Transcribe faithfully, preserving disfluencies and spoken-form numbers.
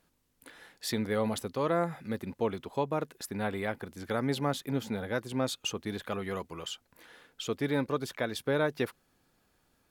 Συνδεόμαστε τώρα με την πόλη του Χόμπαρτ. Στην άλλη άκρη της γραμμής μας είναι ο συνεργάτης μας Σωτήρης Καλογερόπουλος. Σωτήρη, εν πρώτης, καλησπέρα και